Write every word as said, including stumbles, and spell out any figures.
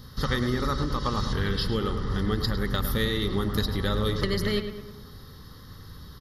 O sea, que hay mierda punta pala en el suelo. Hay manchas de café y guantes tirados. Y... Desde